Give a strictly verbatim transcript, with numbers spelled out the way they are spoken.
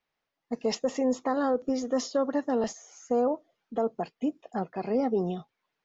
Aquesta s'instal·la al pis de sobre de la seu del partit, al carrer Avinyó.